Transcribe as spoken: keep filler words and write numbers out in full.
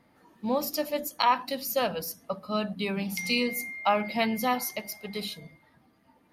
Most of its active service occurred during Steele's Arkansas Expedition.